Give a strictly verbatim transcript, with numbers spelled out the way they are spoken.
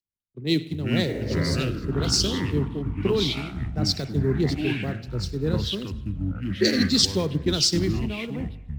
torneio que não é gestão de federação, tem o controle das categorias por parte das federações, e ele descobre que na semifinal ele vai